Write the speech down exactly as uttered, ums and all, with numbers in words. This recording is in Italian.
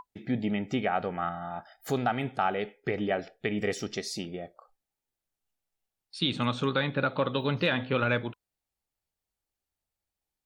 più dimenticato ma fondamentale per, gli al- per i tre successivi, ecco. Sì, sono assolutamente d'accordo con te, anche io la reputo